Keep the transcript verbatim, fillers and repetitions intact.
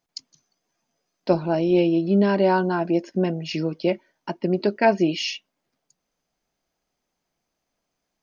Tohle je jediná reálná věc v mém životě a ty mi to kazíš!